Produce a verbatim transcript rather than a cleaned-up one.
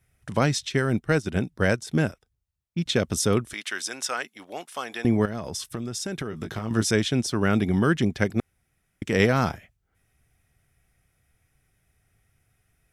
Vice Chair and President Brad Smith. Each episode features insight you won't find anywhere else from the center of the conversation surrounding emerging technology like A I.